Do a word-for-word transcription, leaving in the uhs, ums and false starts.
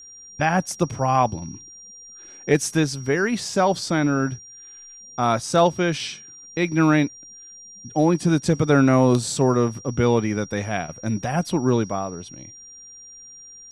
That's the problem. It's this very self-centered, uh, selfish, ignorant, only to the tip of their nose sort of ability that they have. And that's what really bothers me.